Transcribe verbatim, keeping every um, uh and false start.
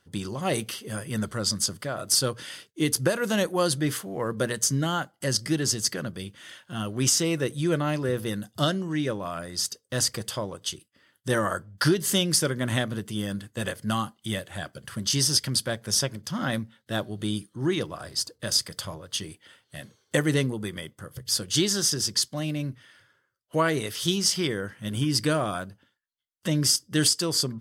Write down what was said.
be like uh, in the presence of God. So it's better than it was before, but it's not as good as it's going to be. Uh, we say that you and I live in unrealized eschatology. There are good things that are going to happen at the end that have not yet happened. When Jesus comes back the second time, that will be realized eschatology, and everything will be made perfect. So Jesus is explaining why if he's here and he's God, things there's still some